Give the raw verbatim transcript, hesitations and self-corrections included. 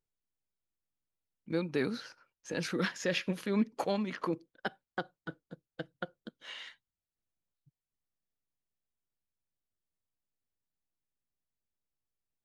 Meu Deus. Você acha, você acha um filme cômico?